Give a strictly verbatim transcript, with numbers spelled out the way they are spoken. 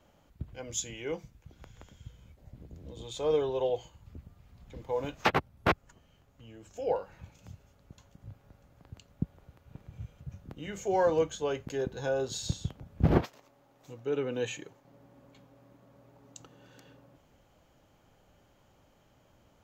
M C U. There's this other little component, U four. U four looks like it has a bit of an issue.